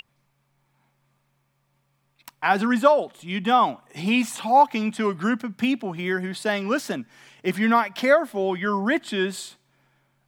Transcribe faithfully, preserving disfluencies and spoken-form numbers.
As a result, you don't. He's talking to a group of people here who's saying, listen, if you're not careful, your riches